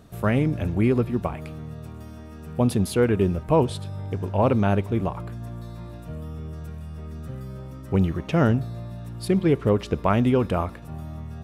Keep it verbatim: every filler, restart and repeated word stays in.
frame and wheel of your bike. Once inserted in the post, it will automatically lock. When you return, simply approach the Bindio dock